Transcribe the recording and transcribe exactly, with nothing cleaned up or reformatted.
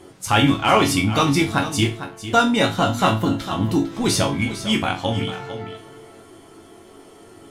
采用 L 型钢筋焊接，单面焊焊缝长度不小于一百毫米。